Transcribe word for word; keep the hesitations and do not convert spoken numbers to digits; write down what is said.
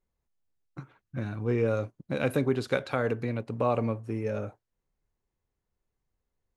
Yeah, we uh I think we just got tired of being at the bottom of the uh